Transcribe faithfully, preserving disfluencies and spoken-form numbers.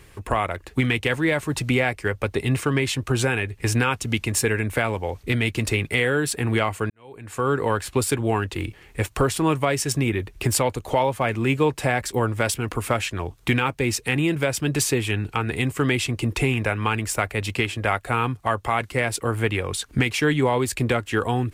product. We make every effort to be accurate, but the information presented is not to be considered infallible. It may contain errors, and we offer no inferred or explicit warranty. If personal advice is needed, consult a qualified legal, tax, or investment professional. Do not base any investment decision on the information contained on mining stock education dot com, our podcasts, or videos. Make sure you always conduct your own